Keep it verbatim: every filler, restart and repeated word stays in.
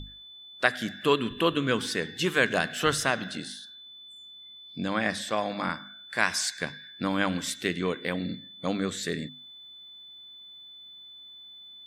Está aqui todo, todo o meu ser, de verdade, o senhor sabe disso. Não é só uma casca, não é um exterior, é, um, é o meu ser.